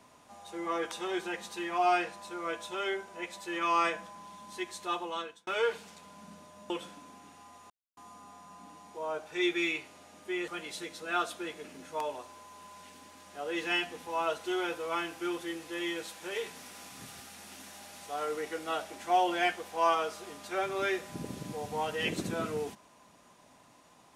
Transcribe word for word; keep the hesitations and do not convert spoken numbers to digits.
two oh two is X T I two oh two, X T I six thousand two, by a P V V S twenty-six loudspeaker controller. Now these amplifiers do have their own built-in D S P, so we can uh, control the amplifiers internally or by the external